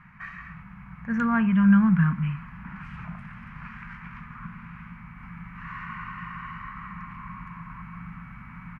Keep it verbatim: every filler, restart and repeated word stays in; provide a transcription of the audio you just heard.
There's a lot you don't know about me.